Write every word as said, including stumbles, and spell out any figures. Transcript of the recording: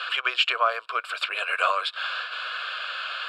View H D M I input for three hundred dollars.